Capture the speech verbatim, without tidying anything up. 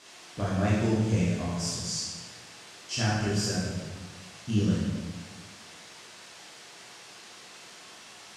by Michael K. Ostis. Chapter seven, Healing.